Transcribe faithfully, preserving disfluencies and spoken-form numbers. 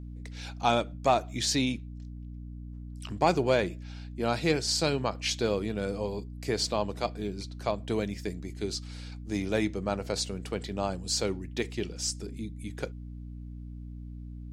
Uh, but you see, by the way, you know, I hear so much still, you know, oh, Keir Starmer can't, can't do anything because the Labour manifesto in twenty-nine was so ridiculous that you, you could...